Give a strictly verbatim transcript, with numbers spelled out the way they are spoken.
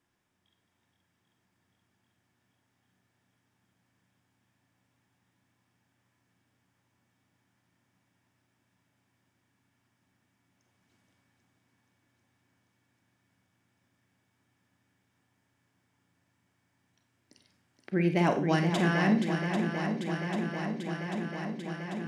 Breathe out one time.